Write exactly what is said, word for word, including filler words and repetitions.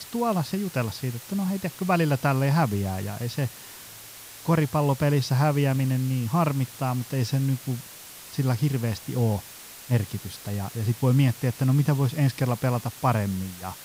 tuolla se jutella siitä, että no hei, tiedätkö, välillä tälleen häviää ja ei se koripallopelissä häviäminen niin harmittaa, mutta ei se niinku sillä hirveästi ole merkitystä ja, ja sitten voi miettiä, että no mitä voisi ensi kerralla pelata paremmin ja